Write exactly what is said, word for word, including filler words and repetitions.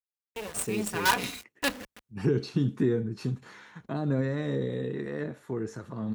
Sei, assim, sei, sabe? sei. Eu te entendo, eu te en ah, não, é é força, falando